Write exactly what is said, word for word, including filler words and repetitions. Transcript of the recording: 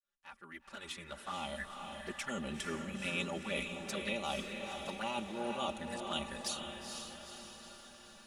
After replenishing the fire, determined to remain awake until daylight, the lad rolled up in his blankets.